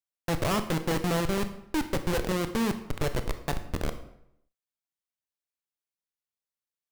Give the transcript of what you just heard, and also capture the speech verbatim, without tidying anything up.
As often said Mulder, he submit to refuse to put it.